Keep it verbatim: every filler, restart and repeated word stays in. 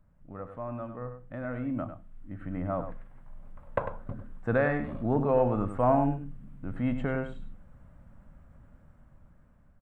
with our phone number and our email if you need help. Today, we'll go over the phone, the features,